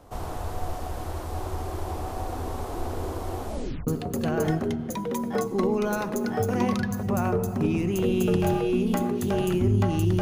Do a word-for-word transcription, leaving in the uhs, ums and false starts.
Ulah rek bak kiri kiri